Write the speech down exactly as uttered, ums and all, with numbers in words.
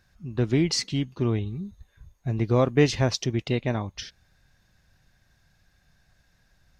The weeds keep growing and the garbage has to be taken out.